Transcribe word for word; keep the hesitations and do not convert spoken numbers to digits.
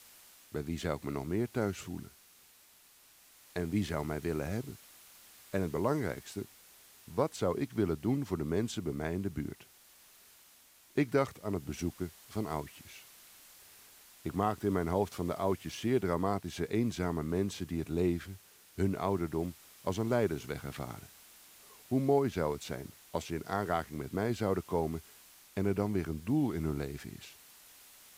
Bij wie zou ik me nog meer thuis voelen? En wie zou mij willen hebben? En het belangrijkste, wat zou ik willen doen voor de mensen bij mij in de buurt? Ik dacht aan het bezoeken van oudjes. Ik maakte in mijn hoofd van de oudjes zeer dramatische, eenzame mensen die het leven, hun ouderdom, als een lijdersweg ervaren. Hoe mooi zou het zijn als ze in aanraking met mij zouden komen en er dan weer een doel in hun leven is.